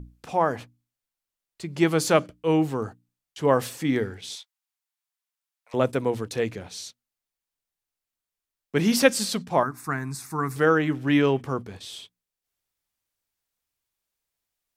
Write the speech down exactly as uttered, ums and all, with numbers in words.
part to give us up over to our fears and let them overtake us. But he sets us apart, friends, for a very real purpose.